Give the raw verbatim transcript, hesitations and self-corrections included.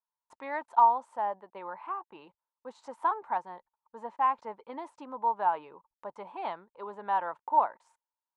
Spirits all said that they were happy, which to some present was a fact of inestimable value, but to him it was a matter of course.